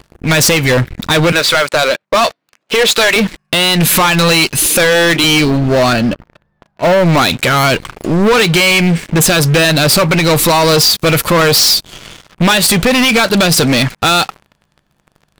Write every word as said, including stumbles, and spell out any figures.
my savior. I wouldn't have survived without it. Well, here's thirty. And finally, thirty-one. Oh my god. What a game this has been. I was hoping to go flawless, but of course, my stupidity got the best of me. Uh,